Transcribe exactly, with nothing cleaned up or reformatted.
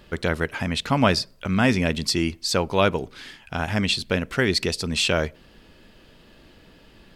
Worked over at Hamish Conway's amazing agency, Sell Global. Uh, Hamish has been a previous guest on this show.